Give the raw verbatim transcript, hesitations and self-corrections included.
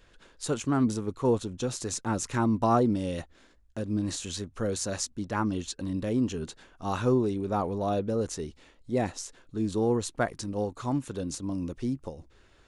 Such members of a court of justice as can by mere administrative process be damaged and endangered are wholly without reliability, yes, lose all respect and all confidence among the people.